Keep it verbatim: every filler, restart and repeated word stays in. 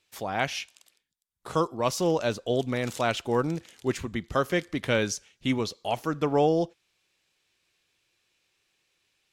Flash, Kurt Russell as Old Man Flash Gordon, which would be perfect because he was offered the role